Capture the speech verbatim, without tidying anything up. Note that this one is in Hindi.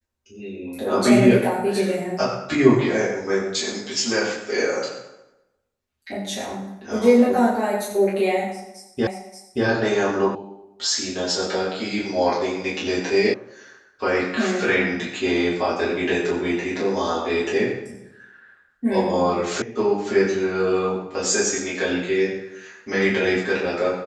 तो हम्म, अभी चेन्नई काफी जगह है। अभी हो गया है मुंबई पिछले हफ्ते यार। अच्छा, उज्जैन में हाँ कहाँ कहाँ एक्सप्लोर किया है? या, यार नहीं हम लोग सीन ऐसा था कि मॉर्निंग निकले थे, पर एक हम्म। फ्रेंड के फादर की डेथ हो गई थी तो वहां गए थे। हम्म। और फिर तो फिर अ, बस ऐसे ही निकल के मैं ही ड्राइव कर रहा था।